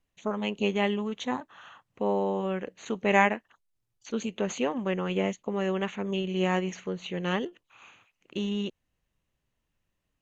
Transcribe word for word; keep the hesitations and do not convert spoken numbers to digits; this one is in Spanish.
forma en que ella lucha por superar su situación. Bueno, ella es como de una familia disfuncional y